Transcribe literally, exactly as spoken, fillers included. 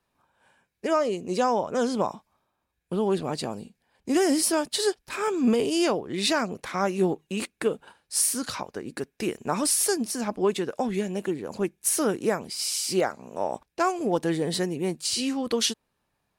林芳仪，你教我那个是什么？我说我为什么要教你？你的意思啊，就是他没有让他有一个思考的一个点，然后甚至他不会觉得哦，原来那个人会这样想哦。当我的人生里面几乎都是